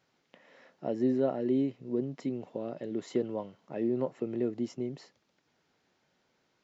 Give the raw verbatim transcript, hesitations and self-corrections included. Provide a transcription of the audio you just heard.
Aziza Ali, Wen Jinhua and Lucien Wang Are YOU not familiar with These Names